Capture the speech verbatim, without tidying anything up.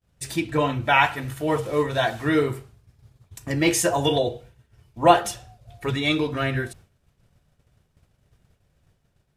keep going back and forth over that groove, it makes it a little rut for the angle grinder